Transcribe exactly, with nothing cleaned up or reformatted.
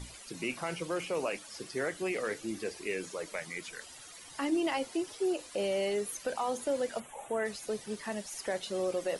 to be controversial, like satirically, or if he just is like by nature? I mean, I think he is, but also like, of course, like we kind of stretch a little bit